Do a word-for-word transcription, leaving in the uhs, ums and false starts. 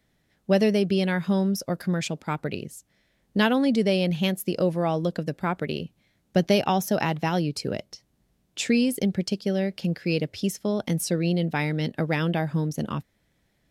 whether they be in our homes or commercial properties. Not only do they enhance the overall look of the property, but they also add value to it. Trees, in particular, can create a peaceful and serene environment around our homes and offices.